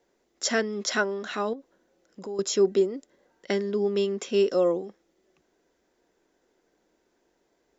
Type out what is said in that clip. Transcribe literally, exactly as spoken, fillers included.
Chan Chang How, Goh Qiu Bin and Lu Ming Teh Earl